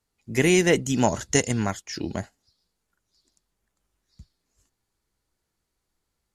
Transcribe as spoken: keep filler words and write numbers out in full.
Greve di morte e marciume.